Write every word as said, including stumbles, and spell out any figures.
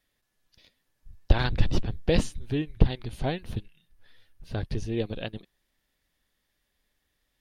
Daran kann ich beim besten Willen keinen Gefallen finden, sagte Silja mit einem